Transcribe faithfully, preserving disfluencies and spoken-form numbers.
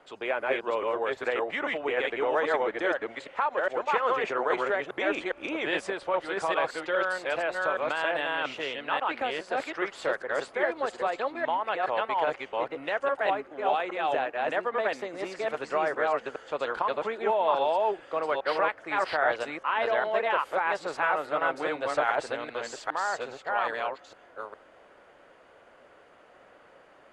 will be on pit road for us today. Beautiful weekend to go racing with Derek. How much more challenging should a racetrack be? This is what we call a stern test of man and machine. Not because it's a street circuit. It's very much like Monaco because it never quite widens out. It never makes things easy for the drivers. So the concrete wall going to attract these cars. And I don't think the fastest man is going to win this afternoon. The smartest driver.